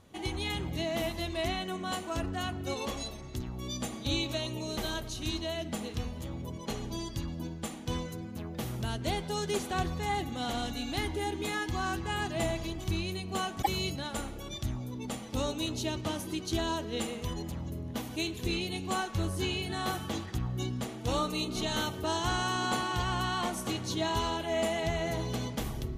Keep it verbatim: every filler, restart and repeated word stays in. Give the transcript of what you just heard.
Di niente nemmeno m'ha guardato, gli vengo un accidente. M'ha detto di star ferma, di mettermi a guardare, che infine qualcuna comincia a pasticciare, che infine qualcosina comincia a pasticciare.